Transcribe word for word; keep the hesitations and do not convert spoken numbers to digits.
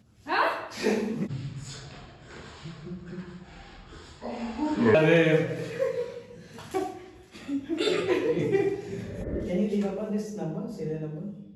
Can you leave upon this number, serial number?